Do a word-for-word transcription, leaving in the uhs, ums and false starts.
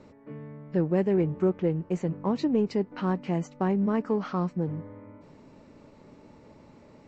The Weather in Brooklyn is an automated podcast by Michael Hoffman.